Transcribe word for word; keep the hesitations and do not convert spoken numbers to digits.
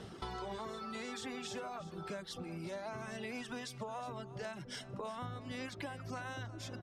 Помнишь еще, как смеялись без повода? Помнишь, как раньше